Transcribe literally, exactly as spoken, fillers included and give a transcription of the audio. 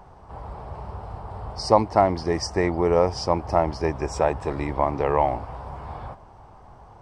Sometimes they stay with us, sometimes they decide to leave on their own.